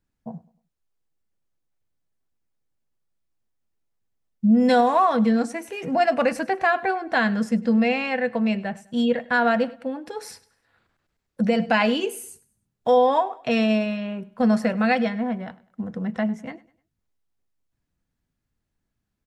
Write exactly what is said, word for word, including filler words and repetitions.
No, yo no sé si, bueno, por eso te estaba preguntando si tú me recomiendas ir a varios puntos del país o eh, conocer Magallanes allá, como tú me estás diciendo.